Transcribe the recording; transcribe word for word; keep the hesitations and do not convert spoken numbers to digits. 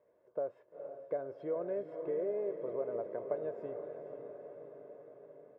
Estas canciones que, pues bueno, en las campañas sí